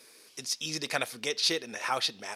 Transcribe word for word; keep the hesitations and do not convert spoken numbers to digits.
it's easy to kind of forget shit and how shit matters.